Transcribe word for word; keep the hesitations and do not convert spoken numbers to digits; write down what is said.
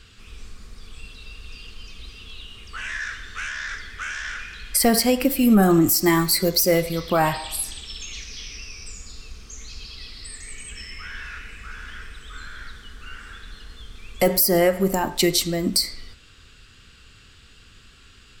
So take a few moments now to observe your breath. Observe without judgment.